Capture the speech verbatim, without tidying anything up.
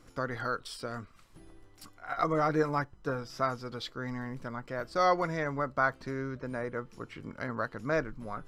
thirty hertz. So I, I didn't like the size of the screen or anything like that. So I went ahead and went back to the native, which is a recommended one.